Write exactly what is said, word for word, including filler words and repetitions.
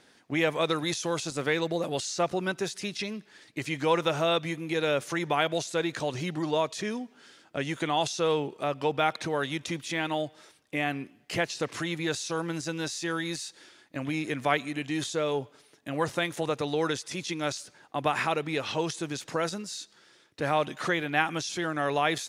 We have other resources available that will supplement this teaching. If you go to the hub, you can get a free Bible study called Hebrew Law two. Uh, you can also uh, go back to our YouTube channel and catch the previous sermons in this series, and we invite you to do so. And we're thankful that the Lord is teaching us about how to be a host of his presence, to how to create an atmosphere in our lives